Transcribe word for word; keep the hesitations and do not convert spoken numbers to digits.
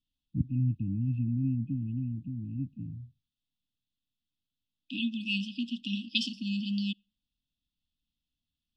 Y permítame, si no me tuve, no me tuve, ¿qué? Pero porque dice que te está, que se está diciendo